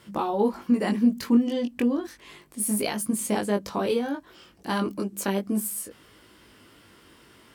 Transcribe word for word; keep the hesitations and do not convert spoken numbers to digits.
Bau mit einem Tunnel durch. Das ist erstens sehr, sehr teuer ähm, und zweitens